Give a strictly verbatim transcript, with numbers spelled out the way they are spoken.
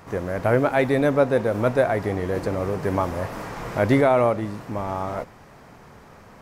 တင်မယ်ဒါပေမဲ့ item နဲ့ပတ်သက်တဲ့ method item တွေလည်းကျွန်တော်တို့တင်ပါမယ်အဓိကတော့ဒီမှာ